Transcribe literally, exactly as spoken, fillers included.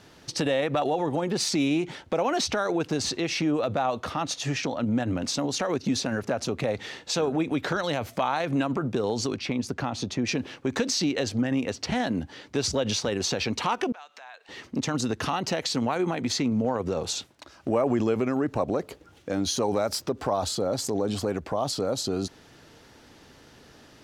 today about what we're going to see, but I want to start with this issue about constitutional amendments. And we'll start with you, Senator, if that's okay. So we, we currently have five numbered bills that would change the Constitution. We could see as many as ten this legislative session. Talk about that in terms of the context and why we might be seeing more of those. Well, we live in a republic, and so that's the process. The legislative process is